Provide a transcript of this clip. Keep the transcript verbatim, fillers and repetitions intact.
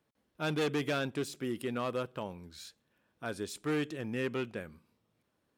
And they began to speak in other tongues, as the Spirit enabled them.